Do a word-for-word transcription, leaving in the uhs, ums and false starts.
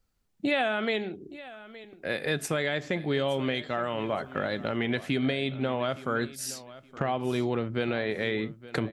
Yeah, I mean, yeah, I mean, it's like I think we all make our own luck, right? I mean, if you made no efforts, probably would have been a, a